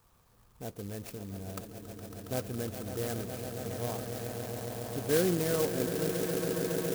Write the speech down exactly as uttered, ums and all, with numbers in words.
not to mention uh, not to mention damage to the rock. It's a very narrow entrance.